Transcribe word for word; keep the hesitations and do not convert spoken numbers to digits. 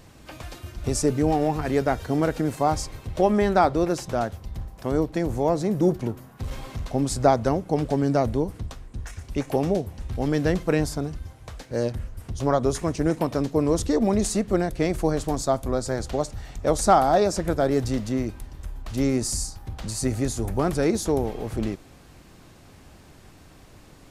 Recebi uma honraria da Câmara que me faz comendador da cidade. Então eu tenho voz em duplo, como cidadão, como comendador e como homem da imprensa, né? É, os moradores continuem contando conosco e o município, né? Quem for responsável por essa resposta é o S A A e a Secretaria de, de, de, de Serviços Urbanos, é isso, ô, ô Felipe?